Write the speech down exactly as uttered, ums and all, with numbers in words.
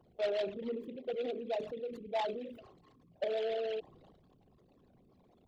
é, do município poder realizar suas atividades é,